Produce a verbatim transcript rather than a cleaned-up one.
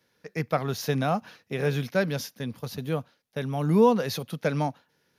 et par le Sénat et résultat, eh bien, c'était une procédure tellement lourde et surtout tellement